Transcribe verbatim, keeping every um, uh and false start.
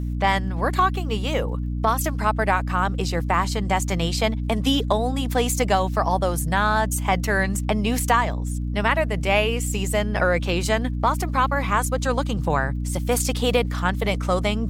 then we're talking to you. Boston Proper dot com is your fashion destination and the only place to go for all those nods, head turns, and new styles. No matter the day, season, or occasion, Boston Proper has what you're looking for. Sophisticated, confident clothing